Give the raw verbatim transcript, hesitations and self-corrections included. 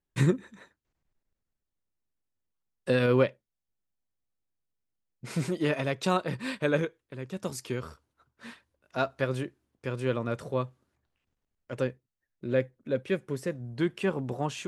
Heu, ouais. Et elle a quin elle a elle a quatorze cœurs. Ah, perdu. Perdu, elle en a trois. Attends, la la pieuvre possède deux cœurs branchiaux